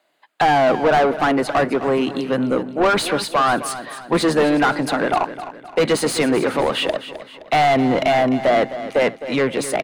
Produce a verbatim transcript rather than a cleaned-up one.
Uh, what I would find is arguably even the worst response, which is that they're not concerned at all. They just assume that you're full of shit, and and that that you're just saying